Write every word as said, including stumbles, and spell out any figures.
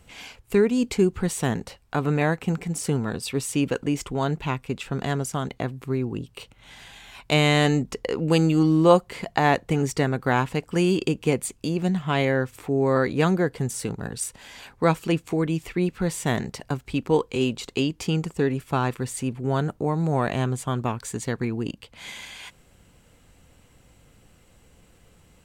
thirty-two percent of American consumers receive at least one package from Amazon every week. And when you look at things demographically, it gets even higher for younger consumers. Roughly forty-three percent of people aged eighteen to thirty-five receive one or more Amazon boxes every week.